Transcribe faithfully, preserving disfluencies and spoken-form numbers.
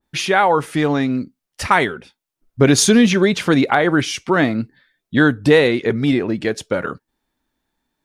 shower feeling tired. But as soon as you reach for the Irish Spring, your day immediately gets better.